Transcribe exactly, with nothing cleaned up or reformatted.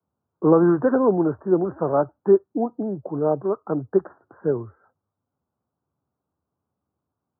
La biblioteca del monestir de Montserrat té un incunable amb texts seus.